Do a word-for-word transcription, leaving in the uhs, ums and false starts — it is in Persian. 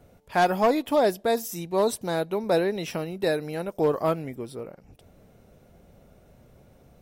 پرهای تو از بس زیباست مردم برای نشانی در میان قرآن میگذارند.